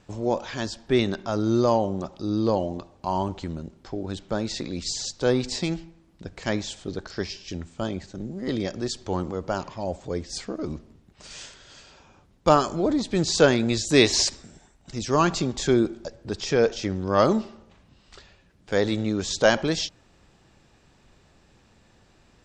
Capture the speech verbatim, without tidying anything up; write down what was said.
what has been a long, long argument. Paul is basically stating the case for the Christian faith, and really at this point we're about halfway through. But what he's been saying is this. He's writing to the church in Rome, fairly new established.